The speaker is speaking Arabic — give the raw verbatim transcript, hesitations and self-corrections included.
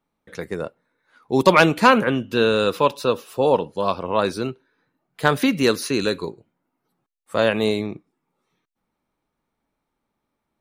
شكله كذا. وطبعا كان عند فورتزا فور ظاهر هورايزن كان في دي ال سي ليجو، فيعني